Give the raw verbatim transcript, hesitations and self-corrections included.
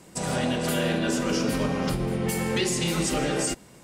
Keine Tränen des frischen Kunden. Bis hin zuletzt.